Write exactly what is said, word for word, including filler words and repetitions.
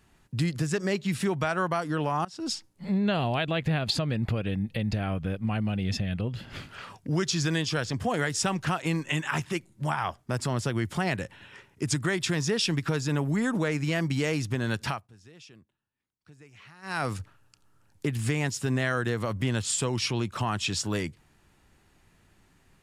Do you, does it make you feel better about your losses? No, I'd like to have some input in, into how the, my money is handled. Which is an interesting point, right? Some in, and I think, wow, that's almost like we planned it. It's a great transition because in a weird way, the N B A has been in a tough position because they have advanced the narrative of being a socially conscious league.